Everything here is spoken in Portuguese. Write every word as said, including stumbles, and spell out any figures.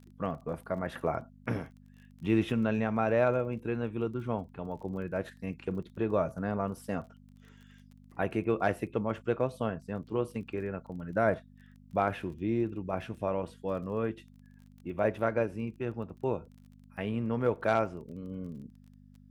Pronto, vai ficar mais claro. Dirigindo na linha amarela, eu entrei na Vila do João, que é uma comunidade que tem aqui, que é muito perigosa, né? Lá no centro. Aí, que que eu, aí você tem que tomar as precauções. Você entrou sem querer na comunidade, baixa o vidro, baixa o farol se for à noite, e vai devagarzinho e pergunta, pô, aí no meu caso, um,